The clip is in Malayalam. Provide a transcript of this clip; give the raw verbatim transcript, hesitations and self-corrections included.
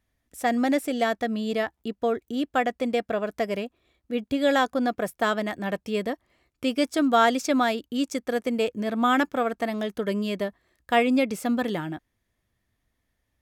സന്മനസ്സില്ലാത്ത മീര ഇപ്പോൾ ഈ പടത്തിന്റെ പ്രവർത്തകരെ വിഡ്ഢികളാക്കുന്ന പ്രസ്താവന നടത്തിയത്, തികച്ചും ബാലിശമായി ഈ ചിത്രത്തിന്റെ നിർമ്മാണപ്രവർത്തനങ്ങൾ തുടങ്ങിയത് കഴിഞ്ഞ ഡിസംബറിലാണ്.